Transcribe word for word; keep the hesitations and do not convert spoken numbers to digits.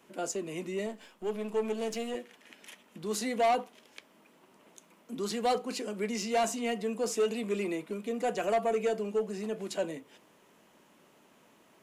पैसे नहीं दिए हैं वो भी इनको मिलने चाहिए। दूसरी बात दूसरी बात कुछ बीडीसी ऐसी हैं जिनको सैलरी मिली नहीं, क्योंकि इनका झगड़ा पड़ गया तो उनको किसी ने पूछा नहीं।